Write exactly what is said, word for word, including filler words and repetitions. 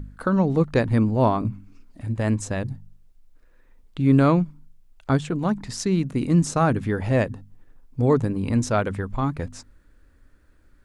Colonel looked at him long, and then said, "Do you know, I should like to see the inside of your head more than the inside of your pockets."